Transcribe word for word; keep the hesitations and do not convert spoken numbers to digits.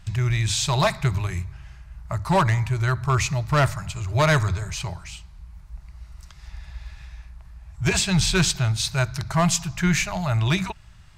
duties selectively according to their personal preferences, whatever their source. This insistence that the constitutional and legal